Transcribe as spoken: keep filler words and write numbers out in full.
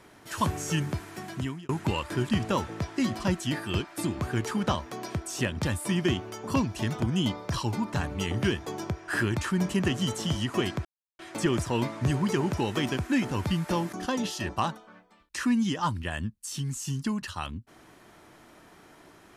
创新，牛油果和绿豆一拍即合，组合出道，抢占 C 位，控甜不腻，口感绵润，和春天的一期一会，就从牛油果味的绿豆冰糕开始吧。春意盎然，清新悠长。